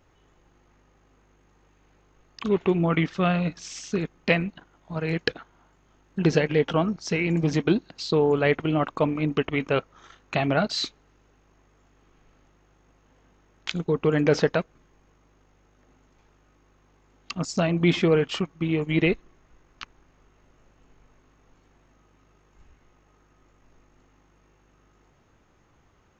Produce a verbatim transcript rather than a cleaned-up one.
Go to modify, say ten or eight. Decide later on, say invisible, so light will not come in between the cameras. Go to render setup. Assign, be sure it should be a V-Ray.